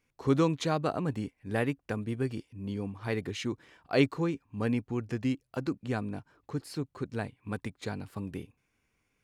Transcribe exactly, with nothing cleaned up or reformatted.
ꯈꯨꯗꯣꯡꯆꯥꯕ ꯑꯃꯗꯤ ꯂꯥꯏꯔꯤꯛ ꯇꯝꯕꯤꯕꯒꯤ ꯅꯤꯌꯣꯝ ꯍꯥꯏꯔꯒꯁꯨ ꯑꯩꯈꯣꯏ ꯃꯅꯤꯄꯨꯔꯗꯗꯤ ꯑꯗꯨꯛ ꯌꯥꯝꯅ ꯈꯨꯠꯁꯨ ꯈꯨꯠꯂꯥꯏ ꯃꯇꯤꯛ ꯆꯥꯅ ꯐꯪꯗꯦ꯫